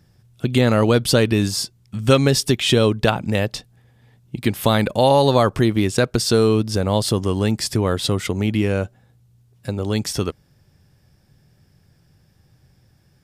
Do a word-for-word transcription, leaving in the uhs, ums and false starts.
Again, our website is the mystic show dot net. You can find all of our previous episodes and also the links to our social media and the links to the